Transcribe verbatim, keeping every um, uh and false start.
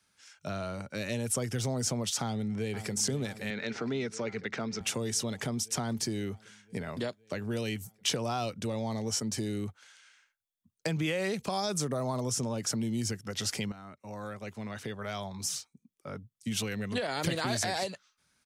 Uh, and it's like there's only so much time in the day to consume it. And and for me, it's like it becomes a choice when it comes time to, you know, yep. like really chill out. Do I want to listen to N B A pods or do I want to listen to like some new music that just came out or like one of my favorite albums? Uh, usually I'm going to yeah, I mean, I, I,